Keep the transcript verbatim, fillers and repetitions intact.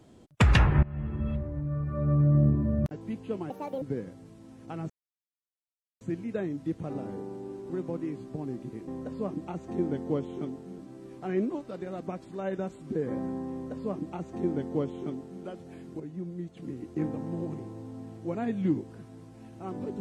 I picture myself there, and as a leader in deeper life, everybody is born again. That's why I'm asking the question. And I know that there are backsliders there. That's why I'm asking the question. That will you meet me in the morning when I look, I'm going to